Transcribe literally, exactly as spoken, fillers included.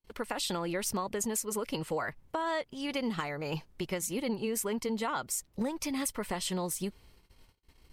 The professional your small business was looking for. But you didn't hire me because you didn't use LinkedIn Jobs. LinkedIn has professionals you